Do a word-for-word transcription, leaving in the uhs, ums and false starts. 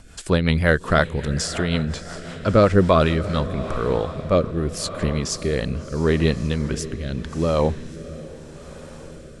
Flaming hair crackled and streamed about her body of milking pearl. About Ruth's creamy skin, a radiant nimbus began to glow.